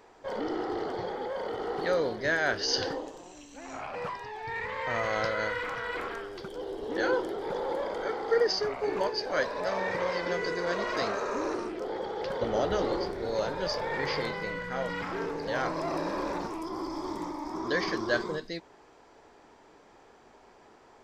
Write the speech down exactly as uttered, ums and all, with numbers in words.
Yo, gas. Uh, yeah, a pretty simple boss fight. No, don't even have to do anything. The model looks cool. I'm just appreciating how, yeah. There should definitely